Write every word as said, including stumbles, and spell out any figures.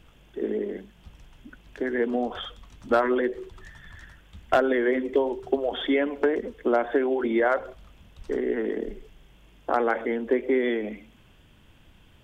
Eh, queremos darle al evento, como siempre, la seguridad eh, a la gente que